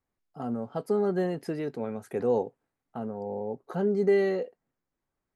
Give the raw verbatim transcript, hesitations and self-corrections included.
あの、発音は全然通じると思いますけど、あの、漢字で